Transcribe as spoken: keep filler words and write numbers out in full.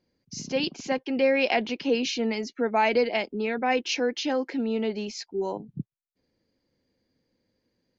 State secondary education is provided at nearby Churchill Community School.